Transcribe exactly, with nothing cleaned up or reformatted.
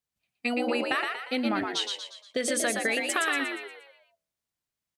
and we'll be back in March. This is a great time